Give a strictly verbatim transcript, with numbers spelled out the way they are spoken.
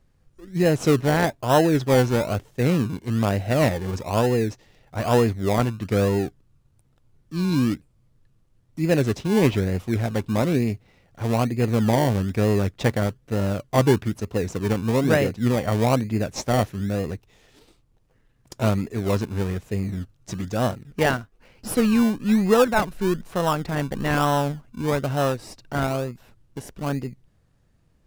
Yeah, so that always was a, a thing in my head. It was always, I always wanted to go eat, even as a teenager. If we had like money, I wanted to go to the mall and go like check out the other pizza place that we don't normally right. go to. You know, like I wanted to do that stuff, even though like um, it wasn't really a thing to be done. Yeah. So you, you wrote about food for a long time, but now you are the host of the splendid